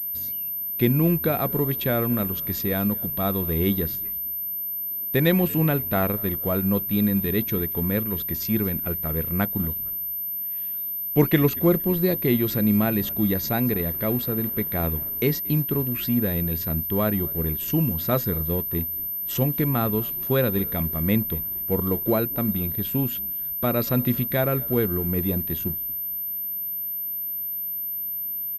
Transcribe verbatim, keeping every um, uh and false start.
que nunca aprovecharon a los que se han ocupado de ellas. Tenemos un altar del cual no tienen derecho de comer los que sirven al tabernáculo, porque los cuerpos de aquellos animales cuya sangre a causa del pecado es introducida en el santuario por el sumo sacerdote, son quemados fuera del campamento, por lo cual también Jesús, para santificar al pueblo mediante su